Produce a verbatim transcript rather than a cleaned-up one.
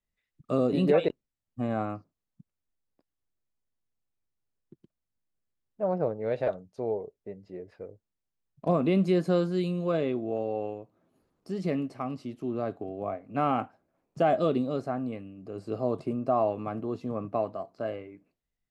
呃，应该，有点。哎呀，那为什么你会想坐连接车？哦，连接车是因为我之前长期住在国外，那在二零二三年的时候，听到蛮多新闻报道在